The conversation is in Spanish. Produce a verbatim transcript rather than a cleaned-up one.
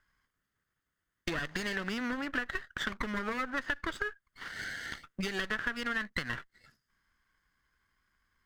Ya, viene lo mismo mi placa, son como dos de esas cosas, y en la caja viene una antena.